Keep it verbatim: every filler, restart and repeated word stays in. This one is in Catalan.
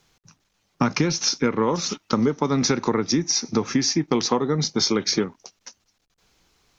Aquests errors també poden ser corregits d'ofici pels òrgans de selecció.